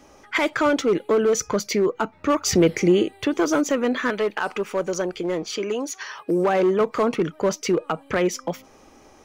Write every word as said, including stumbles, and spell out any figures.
Headcount will always cost you approximately two thousand seven hundred up to four thousand Kenyan shillings, while low count will cost you a price of